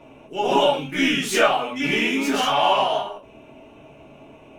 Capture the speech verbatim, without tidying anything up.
望陛下明察。